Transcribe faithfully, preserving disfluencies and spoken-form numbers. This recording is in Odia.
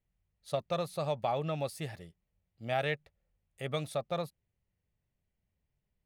ସତରଶହବାଉନ ମସିହାରେ ମ୍ୟାରେଟ୍ ଏବଂ ସତର